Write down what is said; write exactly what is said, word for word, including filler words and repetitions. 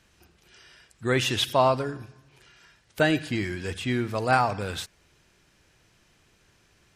Gracious Father, thank you that you've allowed us